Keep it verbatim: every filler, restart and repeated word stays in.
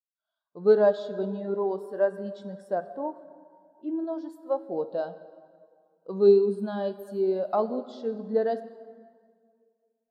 выращиванию роз различных сортов и множество фото. Вы узнаете о лучших для растений